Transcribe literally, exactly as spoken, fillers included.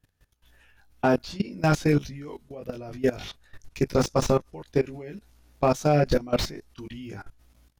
Allí nace el río Guadalaviar, que tras pasar por Teruel pasa a llamarse Turia.